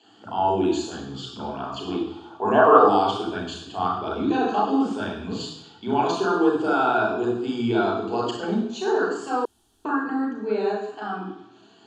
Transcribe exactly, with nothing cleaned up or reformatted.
Always things going on. So we, we're never at a loss for things to talk about. You got a couple of things. You want to start with uh, with the, uh, the blood screening? Sure. So we partnered with um,